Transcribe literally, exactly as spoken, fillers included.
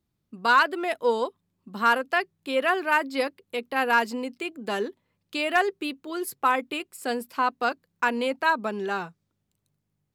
बादमे ओ भारतक केरल राज्यक एकटा राजनीतिक दल केरल पीपुल्स पार्टीक संस्थापक आ नेता बनलाह।